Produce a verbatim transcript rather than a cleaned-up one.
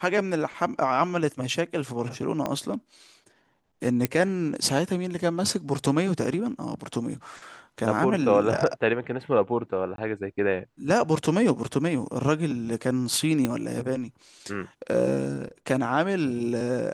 حاجة من اللي حم- عملت مشاكل في برشلونة أصلا، إن كان ساعتها مين اللي كان ماسك؟ بورتوميو تقريبا، اه بورتوميو كان لابورتا عامل. ولا تقريبا كان اسمه لابورتا ولا حاجة زي كده يعني. لا، بورتوميو بورتوميو الراجل اللي كان صيني ولا ياباني. امم. آه كان عامل آه